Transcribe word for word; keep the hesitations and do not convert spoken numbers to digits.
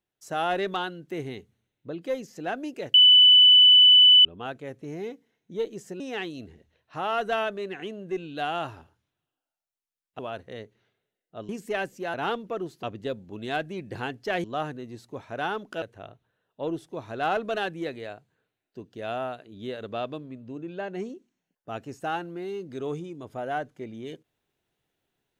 سارے مانتے ہیں بلکہ اسلامی کہتے ہیں۔ علماء کہتے ہیں یہ اسلامی آئین ہے، ھذا من عند اللہ ہے، اللہ سیاسی آرام پر اس اب جب بنیادی ڈھانچہ اللہ نے جس کو حرام کیا تھا اور اس کو حلال بنا دیا گیا تو کیا یہ ارباب من دون اللہ نہیں؟ پاکستان میں گروہی مفادات کے لیے